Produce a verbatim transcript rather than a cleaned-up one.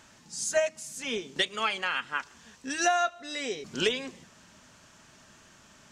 เซ็กซี่เด็กน้อยหน้าหักเลิฟลี่ลิง